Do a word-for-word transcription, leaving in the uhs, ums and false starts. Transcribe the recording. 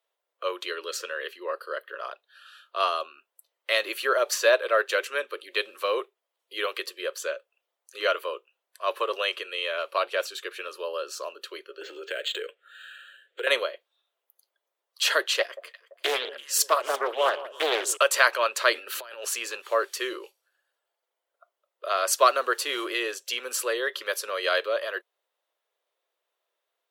oh dear listener, if you are correct or not. Um, and if you're upset at our judgment, but you didn't vote, you don't get to be upset. You gotta vote. I'll put a link in the uh, podcast description as well as on the tweet that this is attached to. But anyway, chart check. In spot number one is Attack on Titan Final Season Part two. Uh, spot number two is Demon Slayer Kimetsu no Yaiba. Enter-